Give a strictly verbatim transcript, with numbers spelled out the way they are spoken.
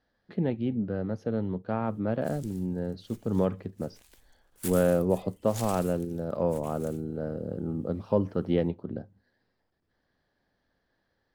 ممكن أجيب مثلا مكعب مرقة من سوبر ماركت مثلا، و- وأحطها على ال اه على ال- الخلطة دي يعني كلها.